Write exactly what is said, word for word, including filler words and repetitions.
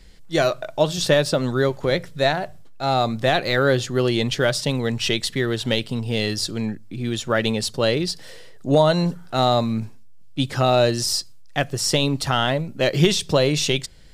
Yeah, I'll just add something real quick. That um, that era is really interesting when Shakespeare was making his, when he was writing his plays. One, um, because at the same time that his plays, Shakespeare